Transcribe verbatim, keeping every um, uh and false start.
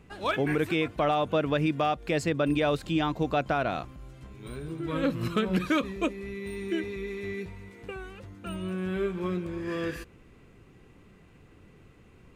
उम्र के एक पड़ाव पर वही बाप कैसे बन गया उसकी आंखों का तारा।